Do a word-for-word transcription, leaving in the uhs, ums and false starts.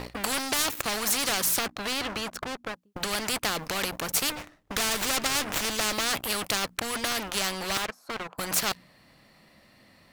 गुण्डा फौजी र सतवीर बीचको प्रतिद्वन्दिता बढेपछि गाजियाबाद जिल्लामा एउटा पूर्ण ग्याङ वार सुरु हुन्छ।